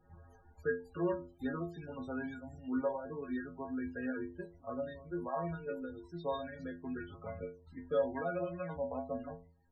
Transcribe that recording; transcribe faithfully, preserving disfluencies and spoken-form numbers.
Petrol எழுபத்தி மூணு சதவீதம் உள்ளவாறு ஒரு எரிபொருளை தயாரித்து அதனை வந்து வாகனங்கள்ல வச்சு சோதனையை மேற்கொண்டு இருக்காங்க. இப்ப உலக அளவுல நம்ம பார்த்தோம்னா